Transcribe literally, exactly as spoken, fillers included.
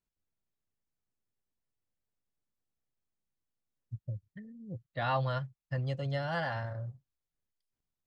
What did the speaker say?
Cho ông hả? Hình như tôi nhớ là